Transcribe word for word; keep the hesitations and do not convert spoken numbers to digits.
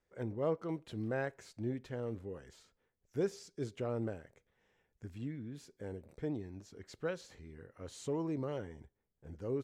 and welcome to Mac's Newtown Voice. This is John Mack. The views and opinions expressed here are solely mine and those